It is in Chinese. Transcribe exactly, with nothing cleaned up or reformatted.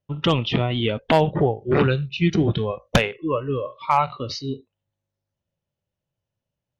政权也包括无人居住的北厄勒哈克斯。